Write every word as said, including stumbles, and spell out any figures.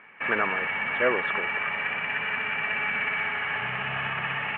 minimize gyroscope.